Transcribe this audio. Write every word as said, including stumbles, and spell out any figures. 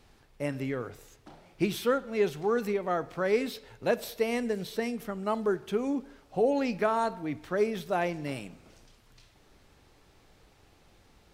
and the earth. He certainly is worthy of our praise. Let's stand and sing from number two, Holy God, we praise thy name.